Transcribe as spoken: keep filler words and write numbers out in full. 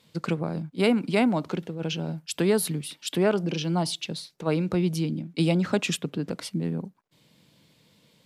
закрываю. Я, им, я ему открыто выражаю, что я злюсь, что я раздражена сейчас твоим поведением. И я не хочу, чтобы ты так себя вел.